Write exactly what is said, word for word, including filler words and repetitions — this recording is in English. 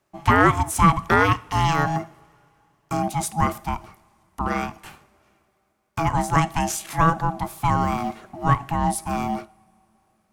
David said eight p.m. and just left it blank. And it was like they struggled to fill in what goes in